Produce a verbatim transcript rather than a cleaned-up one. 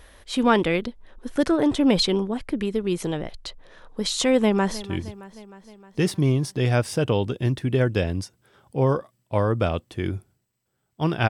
She wondered, with little intermission, what could be the reason of it. Was sure there must be. This means they have settled into their dens, or are about to. On